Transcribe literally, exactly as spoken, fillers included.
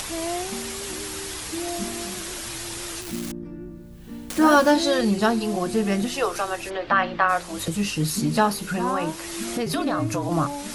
对啊，但是你知道英国这边就是有专门针对大一大二同学去实习，叫 Spring Week， 也就两周嘛。